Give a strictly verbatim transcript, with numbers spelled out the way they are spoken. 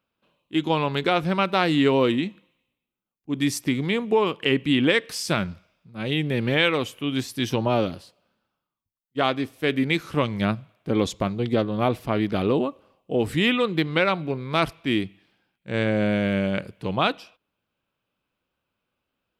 οικονομικά θέματα ή όχι, που τη στιγμή που επιλέξαν να είναι μέρος τούτης της ομάδας για τη φετινή χρονιά, τέλος πάντων για τον ΑΒ λόγο, οφείλουν την μέρα που να έρθει ε, το μάτς